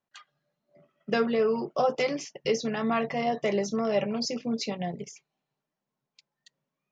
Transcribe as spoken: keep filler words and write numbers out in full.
W Hotels es una marca de hoteles modernos y funcionales.